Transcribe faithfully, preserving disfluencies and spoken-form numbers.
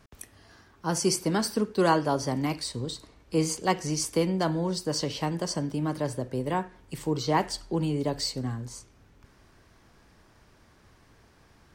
El sistema estructural dels annexos és l'existent de murs de seixanta centímetres de pedra i forjats unidireccionals.